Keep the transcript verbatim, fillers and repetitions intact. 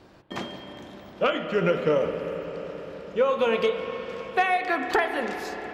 Thank you, Nika. You're gonna get very good presents.